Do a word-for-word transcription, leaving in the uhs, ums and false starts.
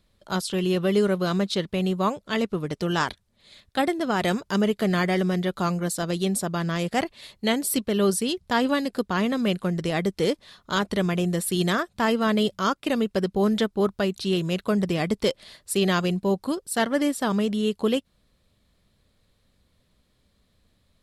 ஆஸ்திரேலிய வெளியுறவு அமைச்சர் பெனி வாங் அழைப்பு விடுத்துள்ளார். கடந்த வாரம் அமெரிக்க நாடாளுமன்ற காங்கிரஸ் அவையின் சபாநாயகர் நான்சி பெலோசி தாய்வானுக்கு பயணம் மேற்கொண்டதை அடுத்து ஆத்திரமடைந்த சீனா தாய்வானை ஆக்கிரமிப்பது போன்ற போர்ப்பயிற்சியை மேற்கொண்டதை அடுத்து சீனாவின் போக்கு சர்வதேச அமைதியை குலை